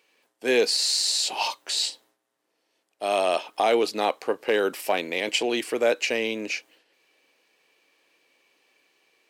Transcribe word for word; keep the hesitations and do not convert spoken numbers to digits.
this sucks. Uh, I was not prepared financially for that change.